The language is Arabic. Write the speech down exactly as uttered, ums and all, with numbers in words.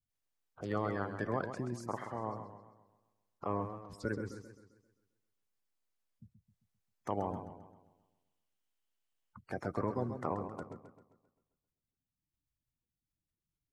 أيوة يعني دلوقتي صراحة. اه ستوري بس. طبعا. كتجربة انت اه